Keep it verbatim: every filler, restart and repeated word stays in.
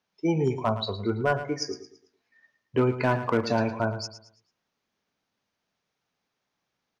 ที่มีความสมดุลมากที่สุดโดยการกระจายความ